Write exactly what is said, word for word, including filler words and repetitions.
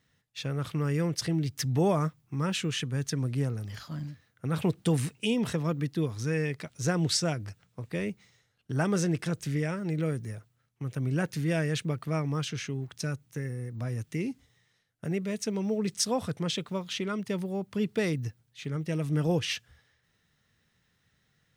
שאנחנו היום צריכים לתבוע משהו שבעצם מגיע לנו. נכון. אנחנו תובעים חברת ביטוח, זה, זה המושג, אוקיי? למה זה נקרא תביעה? אני לא יודע. זאת אומרת, המילה תביעה יש בה כבר משהו שהוא קצת אה, בעייתי. אני בעצם אמור לצרוך את מה שכבר שילמתי עבורו פרי-פייד, שילמתי עליו מראש.